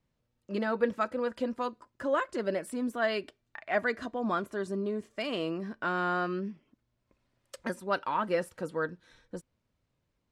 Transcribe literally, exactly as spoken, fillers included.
you know, been fucking with Kinfolk Collective, and it seems like every couple months there's a new thing. Um, it's what, August, because we're,